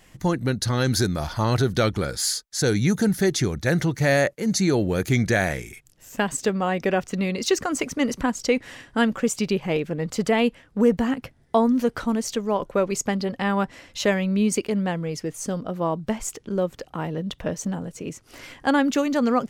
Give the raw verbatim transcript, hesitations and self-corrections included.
Appointment times in the heart of Douglas, so you can fit your dental care into your working day. Sasta Mai, good afternoon. It's just gone six minutes past two. I'm Christy DeHaven, and today we're back on the Conister Rock, where we spend an hour sharing music and memories with some of our best loved island personalities. And I'm joined on the rock